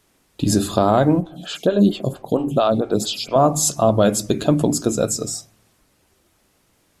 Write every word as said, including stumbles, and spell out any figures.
Diese Fragen stelle ich auf Grundlage des Schwarzarbeitsbekämpfungsgesetzes.